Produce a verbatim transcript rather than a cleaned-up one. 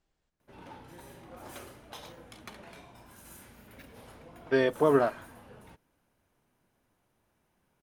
De Puebla.